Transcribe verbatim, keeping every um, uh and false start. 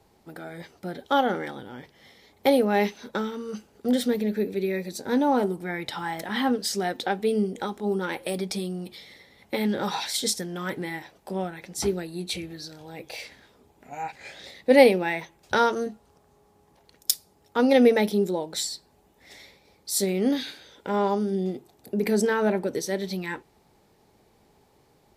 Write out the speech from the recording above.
ago, but I don't really know. Anyway, um, I'm just making a quick video because I know I look very tired. I haven't slept. I've been up all night editing, and oh, it's just a nightmare. God, I can see why YouTubers are like... Ah. But anyway, um, I'm going to be making vlogs soon, um, because now that I've got this editing app,